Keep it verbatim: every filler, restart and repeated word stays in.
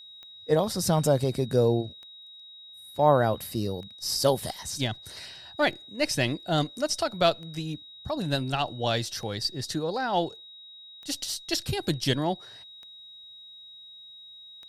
It also sounds like it could go far outfield so fast. Yeah. All right, next thing, um, let's talk about the probably the not wise choice is to allow just, just, just camp in general.